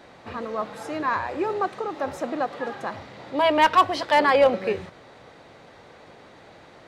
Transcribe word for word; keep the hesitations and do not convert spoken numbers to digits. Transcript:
waxaan waa ku siinaa yoom ma ku rabtaa bisabilaad ku rabtaa may meeqa ku shaqeynaa yoomkii